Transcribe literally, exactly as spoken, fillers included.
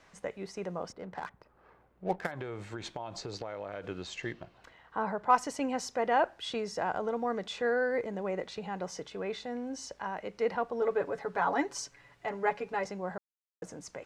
that you see the most impact. What kind of response has Lila had to this treatment? Uh, her processing has sped up. She's uh, a little more mature in the way that she handles situations. Uh, it did help a little bit with her balance and recognizing where her was in space.